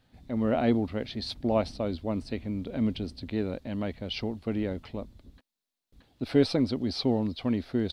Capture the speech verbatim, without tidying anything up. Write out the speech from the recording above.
and we're able to actually splice those one second images together and make a short video clip. The first things that we saw on the twenty-first